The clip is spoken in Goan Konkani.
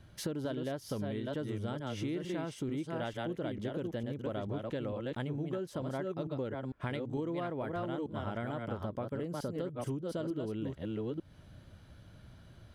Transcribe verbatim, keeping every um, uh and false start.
सर जाल्ल्या सम्मेलच्या झुजांत शेरशाह सूरीक राजपूत राज्यकर्त्यांनी पराभूत केलो आनी मुघल सम्राट अकबर हाणें गोरवार वाठारांत महाराणा प्रतापाकडेन सतत झूज चालू दवरलें.